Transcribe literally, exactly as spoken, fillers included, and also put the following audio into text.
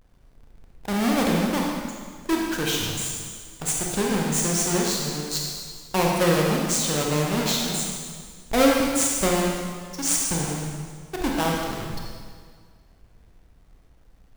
And more than that, good Christians, as the Kingdom Association which, although a mixture of our nations, owed its birth to Spain and the Balkans.